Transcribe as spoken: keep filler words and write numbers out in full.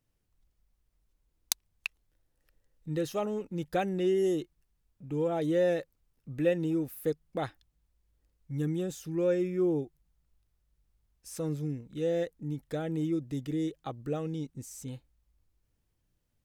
Inda suanu ni kanne doa ye blend yo fekpa nyamie sulo yo sanzun ye ni kanne yo degré a blanc ni nsien.